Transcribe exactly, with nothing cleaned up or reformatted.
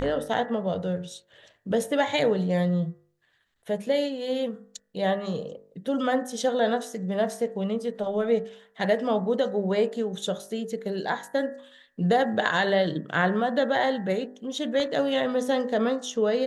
كده، وساعات ما بقدرش، بس بحاول يعني. فتلاقي ايه، يعني طول ما انت شاغله نفسك بنفسك وان انت تطوري حاجات موجوده جواكي وفي شخصيتك الاحسن، ده بقى على على المدى بقى البعيد، مش البعيد قوي يعني، مثلا كمان شويه